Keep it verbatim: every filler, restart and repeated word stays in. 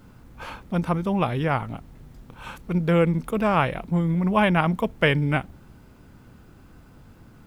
มันทำได้ต้องหลายอย่างอ่ะมันเดินก็ได้อ่ะมึงมันว่ายน้ำก็เป็นอ่ะ